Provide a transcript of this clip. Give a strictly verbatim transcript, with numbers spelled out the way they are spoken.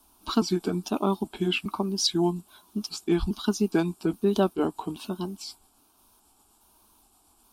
Präsident der Europäischen Kommission und ist Ehrenpräsident der Bilderberg-Konferenz.